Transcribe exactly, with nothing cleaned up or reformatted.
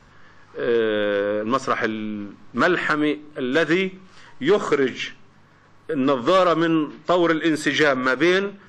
المسرح الملحمي الذي يخرج النظارة من طور الانسجام ما بين